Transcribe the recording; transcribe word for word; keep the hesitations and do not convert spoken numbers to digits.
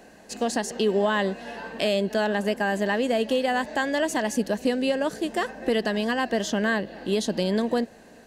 cosas igual en todas las décadas de la vida, hay que ir adaptándolas a la situación biológica, pero también a la personal, y eso teniendo en cuenta